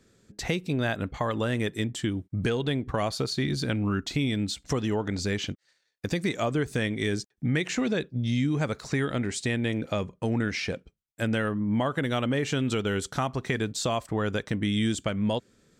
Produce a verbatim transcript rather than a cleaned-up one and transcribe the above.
taking that and parlaying it into building processes and routines for the organization. I think the other thing is make sure that you have a clear understanding of ownership. And there are marketing automations or there's complicated software that can be used by multiple